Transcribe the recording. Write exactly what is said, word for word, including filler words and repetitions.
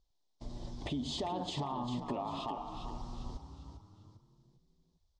Pishacha Graha.